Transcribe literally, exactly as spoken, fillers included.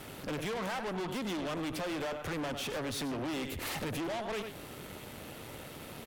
And if you don't have one, we'll give you one. We tell you that pretty much every single week. And if you want one,